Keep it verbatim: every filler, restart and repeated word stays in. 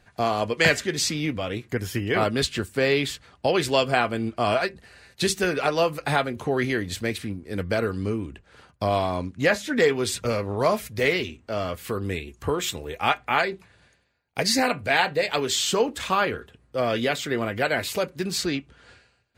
Uh, but, man, it's good to see you, buddy. Good to see you. I uh, missed your face. Always love having uh, – I, just to, I love having Corey here. He just makes me in a better mood. Um, yesterday was a rough day uh, for me personally. I, I I just had a bad day. I was so tired uh, yesterday when I got in. I slept, didn't sleep.